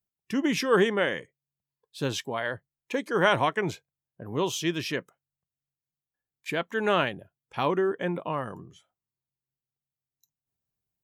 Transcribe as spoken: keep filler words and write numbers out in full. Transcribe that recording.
To be sure he may, says Squire. Take your hat, Hawkins, and we'll see the ship. Chapter nine. Powder and Arms.